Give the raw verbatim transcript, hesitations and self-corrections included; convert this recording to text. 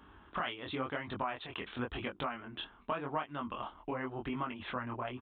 Pray, as you are going to buy a ticket for the Pigup Diamond, buy the right number, or it will be money thrown away.